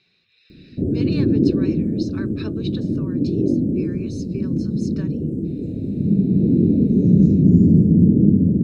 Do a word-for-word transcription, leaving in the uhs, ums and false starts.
Many of its writers are published authorities in various fields of study.